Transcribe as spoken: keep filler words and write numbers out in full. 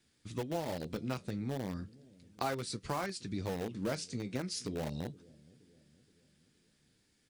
of the wall, but nothing more. I was surprised to behold, resting against the wall,